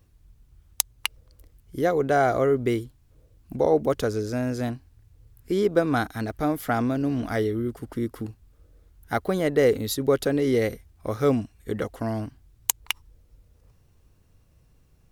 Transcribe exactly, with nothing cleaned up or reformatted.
Yawo da a ɔreba yi, bɔɔl bɔtɔ dzendzendzen. Iyi bɛma anapa mframa no mu ayɛ rukukuiku. Akonyɛ dɛ nsu bɔtɔ no yɛ ɔha mu eduokron.